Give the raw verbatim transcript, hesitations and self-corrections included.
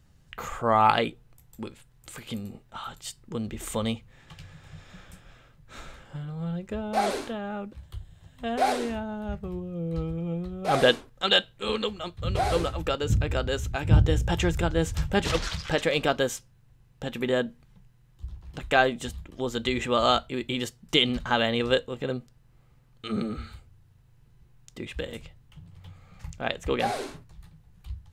cry with freaking, oh, it just wouldn't be funny. I don't wanna go down any other world. I'm dead. I'm dead. Oh no, no, no, no, no, I've got this. I got this. I got this. Petra's got this. Petra, oh, Petra ain't got this. Petra be dead. That guy just was a douche about that. He, he just didn't have any of it. Look at him. Mm. Douchebag. Alright, let's go again.